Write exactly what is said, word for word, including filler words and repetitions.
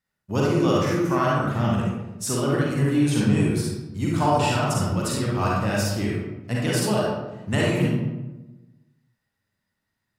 Whether you love true crime or comedy, celebrity interviews or news, you call the shots on what's in your podcast queue. And guess what? Now you can